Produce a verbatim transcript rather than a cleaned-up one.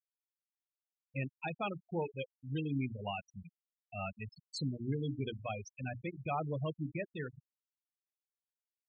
And I found a quote that really means a lot to me. Uh, it's some really good advice, and I think God will help you get there